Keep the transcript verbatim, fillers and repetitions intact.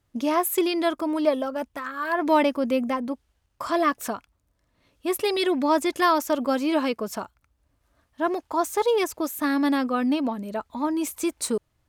Gas सिलिन्डरको मूल्य लगातार बढेको देख्दा दुःख लाग्छ। यसले मेरो बजेटलाई असर गरिरहेको छ, र म कसरी यसको सामना गर्ने भनेर अनिश्चित छु।